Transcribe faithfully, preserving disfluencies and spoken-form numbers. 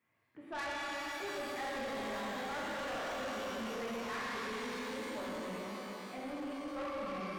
Besides, it was evident enough that Arthur felt guilty in doing activities to support him, and when he spoke to him,